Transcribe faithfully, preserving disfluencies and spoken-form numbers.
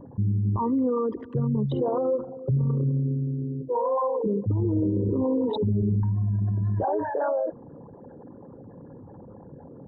Он мне так промолчал. Не думаю, что все сделал.